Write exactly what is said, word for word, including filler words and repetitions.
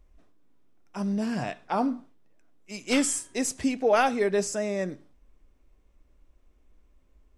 I'm not. I'm. It's it's people out here that's saying